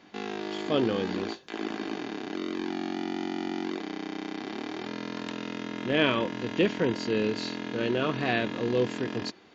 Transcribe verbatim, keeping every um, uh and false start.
Just fun noises. Now, the difference is that I now have a low frequency